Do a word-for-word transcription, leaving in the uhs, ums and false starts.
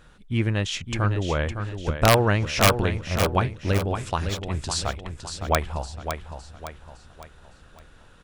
Even as she turned Even away, she turned the away, bell rang sharply, and a white label flashed into sight. Whitehall. Whitehall. Whitehall.